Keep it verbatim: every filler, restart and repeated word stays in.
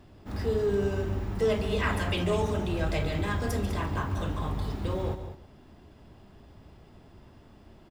คือเดือนนี้อาจจะเป็นโดคนเดียวแต่เดือนหน้าก็จะมีการปรับคนออกอีกโด